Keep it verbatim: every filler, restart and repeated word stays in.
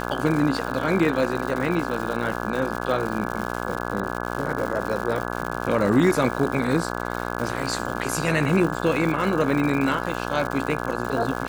Auch wenn sie nicht dran geht, weil sie nicht am Handy ist, weil sie dann halt ne, total oder Reels am gucken ist, dann sage ich so, gehst nicht an dein Handy, ruf doch eben an, oder wenn die eine Nachricht schreibt, wo ich denke, boah, das ist doch so